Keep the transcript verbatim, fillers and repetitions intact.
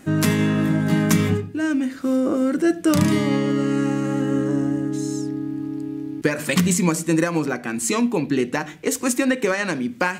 La mejor de todas. Perfectísimo, así tendríamos la canción completa. Es cuestión de que vayan a mi página